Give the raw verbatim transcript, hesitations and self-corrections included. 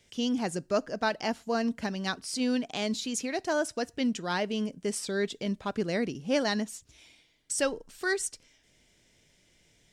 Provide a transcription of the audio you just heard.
King has a book about F one coming out soon, and she's here to tell us what's been driving this surge in popularity. Hey, Alanis. So first,